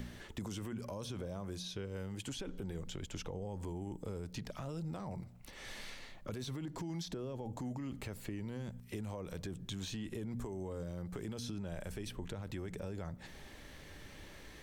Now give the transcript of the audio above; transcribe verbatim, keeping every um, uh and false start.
Det kunne selvfølgelig også være, hvis, øh, hvis du selv bliver nævnt, så hvis du skal overvåge øh, dit eget navn. Og det er selvfølgelig kun steder, hvor Google kan finde indhold, at det, det vil sige inde på, øh, på indersiden af, af Facebook, der har de jo ikke adgang.